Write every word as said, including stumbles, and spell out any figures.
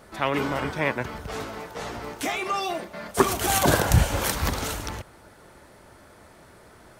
Tony Montana.